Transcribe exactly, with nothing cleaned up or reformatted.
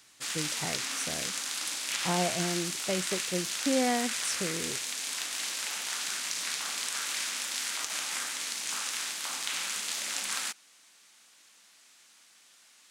three K. So I am basically here to